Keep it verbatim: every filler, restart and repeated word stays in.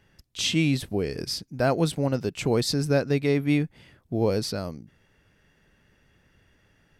Cheese Whiz. That was one of the choices that they gave you, was um,